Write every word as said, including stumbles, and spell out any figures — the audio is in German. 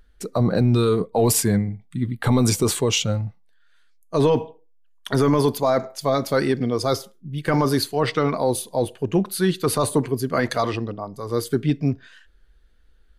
am Ende aussehen? Wie, wie kann man sich das vorstellen? Also, also immer so zwei, zwei, zwei Ebenen. Das heißt, wie kann man sich es vorstellen aus, aus Produktsicht? Das hast du im Prinzip eigentlich gerade schon genannt. Das heißt, wir bieten